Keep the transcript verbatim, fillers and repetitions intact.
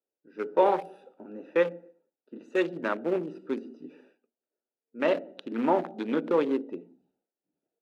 Je pense, en effet, qu'il s'agit d'un bon dispositif, mais qu'il manque de notoriété.